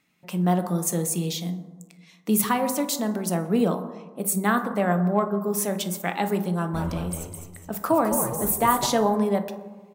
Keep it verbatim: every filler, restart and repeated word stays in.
American Medical Association. These higher search numbers are real. It's not that there are more Google searches for everything on Mondays. Of course, the stats show only that